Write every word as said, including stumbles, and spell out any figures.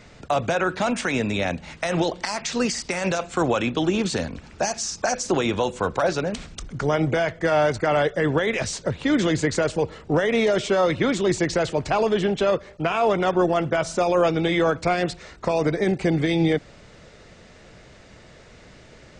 a better country in the end and will actually stand up for what he believes in. That's, that's the way you vote for a president. Glenn Beck uh, has got a, a, radio, a hugely successful radio show, hugely successful television show, now a number one bestseller on the New York Times called An Inconvenient